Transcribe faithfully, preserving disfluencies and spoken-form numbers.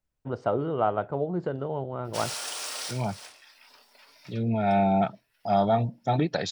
Lịch sử là là có bốn thí sinh đúng không Ngọc Anh? Đúng rồi. Nhưng mà uh, Văn Văn biết tại